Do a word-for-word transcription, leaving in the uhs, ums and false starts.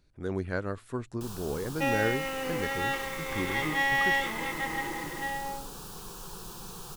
And then we had our first little boy, and then Mary, and Nicholas, and Peter, and Christian.